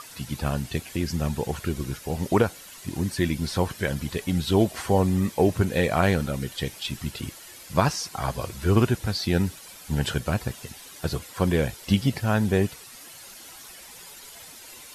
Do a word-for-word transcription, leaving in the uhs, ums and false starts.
digitalen Tech-Krisen, da haben wir oft drüber gesprochen, oder die unzähligen Softwareanbieter im Sog von OpenAI und damit ChatGPT. Was aber würde passieren, wenn wir einen Schritt weitergehen? Also von der digitalen Welt